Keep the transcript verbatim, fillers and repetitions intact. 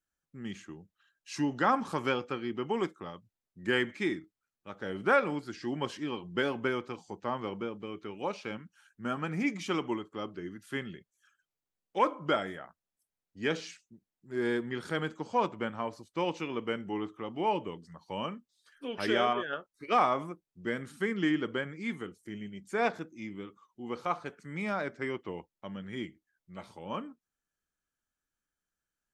מישהו שהוא גם חבר טרי בבולט קלאב, גייב קיד, רק ההבדל הוא זה שהוא משאיר הרבה הרבה יותר חותם והרבה הרבה יותר רושם מהמנהיג של הבולט קלאב, דיוויד פינלי. עוד בעיה, יש אה, מלחמת כוחות בין House of Torture לבין בולט קלאב War Dogs, נכון? היה קרב בין פינלי לבין איבל, פינלי ניצח את איבל ובכך התמיע את היותו המנהיג, נכון?